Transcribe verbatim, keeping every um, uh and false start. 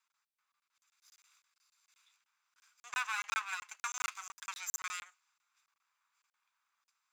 Давай, давай, ты кому это скажи своим.